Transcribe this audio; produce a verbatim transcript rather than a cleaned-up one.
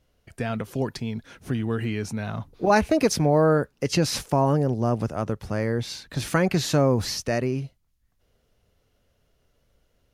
down to fourteen for you where he is now? Well, I think it's more, it's just falling in love with other players because Frank is so steady.